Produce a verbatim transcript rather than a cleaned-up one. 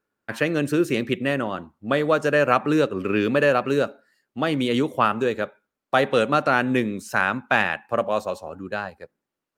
ใช้เงินซื้อเสียงผิดแน่นอนไม่ว่าจะได้รับเลือกหรือไม่ได้รับเลือกไม่มีอายุความด้วยครับไปเปิดมาตราหนึ่งสามแปดพรบสสดูได้ครับ